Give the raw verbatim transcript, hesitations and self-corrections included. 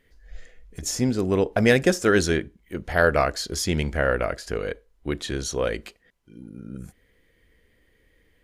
It seems a little, I mean, I guess there is a paradox, a seeming paradox to it, which is like